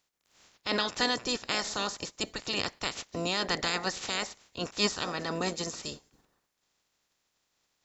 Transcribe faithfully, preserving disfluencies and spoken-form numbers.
An alternative air source is typically attached near the diver's chest in case of an emergency.